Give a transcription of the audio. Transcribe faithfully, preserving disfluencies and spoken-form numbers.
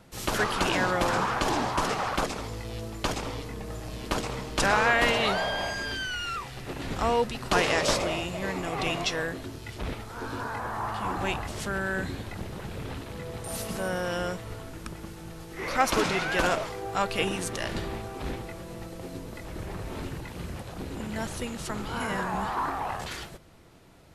freaking arrow. Die! Oh, be quiet, Ashley. You're in no danger. Okay, wait for the crossbow dude to get up. Okay, he's dead. Nothing from him.